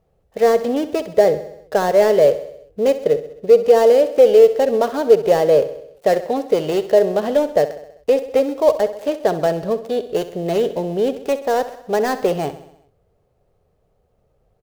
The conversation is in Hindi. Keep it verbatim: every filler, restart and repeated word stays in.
राजनीतिक दल, कार्यालय, मित्र, विद्यालय से लेकर महाविद्यालय, सड़कों से लेकर महलों तक इस दिन को अच्छे संबंधों की एक नई उम्मीद के साथ मनाते हैं।